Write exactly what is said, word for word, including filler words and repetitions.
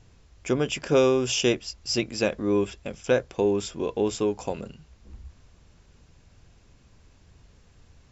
geometrical shapes zigzag roofs and flat posts were also common